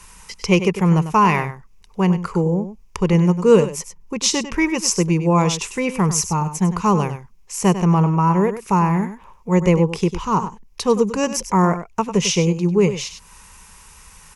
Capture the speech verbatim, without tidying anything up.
To take it from the fire. When cool, put in the goods, which should previously be washed free from spots and color. Set them on a moderate fire, where they will keep hot, till the goods are of the shade you wish.